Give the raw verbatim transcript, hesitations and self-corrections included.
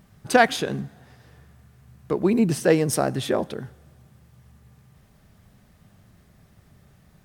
protection, but we need to stay inside the shelter.